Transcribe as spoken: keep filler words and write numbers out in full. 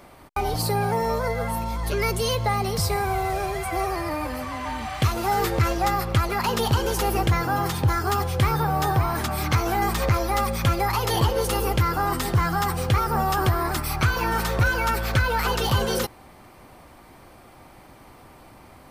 Les choses, tu me dis pas les choses. Allô, allô, allô, A B N, je te dis paro, paro, paro. Allô, allô, allô, A B N, je te dis paro, paro, paro. Allô, allô, allô, A B N, je